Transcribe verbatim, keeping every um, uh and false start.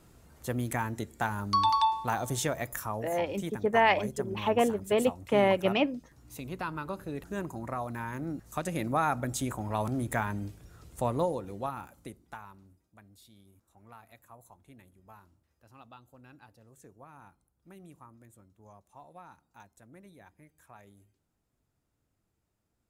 จะมีการติดตาม ไลน์ Official Account ของที่ต่างๆไว้จำนวนสามสิบสองที่สิ่งที่ตามมาก็คือเพื่อนของเรานั้นเขาจะเห็นว่าบัญชีของเรามีการ follow หรือว่าติดตามบัญชีของ ไลน์ Account ของที่ไหนอยู่บ้างแต่สำหรับบางคนนั้นอาจจะรู้สึกว่าไม่มีความเป็นส่วนตัวเพราะว่าอาจจะไม่ได้อยากให้ใคร